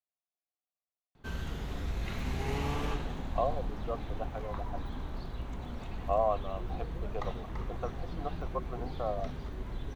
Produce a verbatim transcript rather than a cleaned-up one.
اه بالظبط، ده حاجة وده حاجة. اه انا بحس كده برضه. انت بتحس نفسك برضه ان انت